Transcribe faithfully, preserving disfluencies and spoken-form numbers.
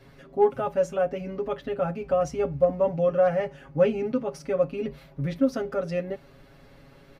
Court का फैसला आते हिंदू पक्ष ने कहा कि काशी अब बम बम बोल रहा है। वहीं हिंदू पक्ष के वकील विष्णु शंकर जैन ने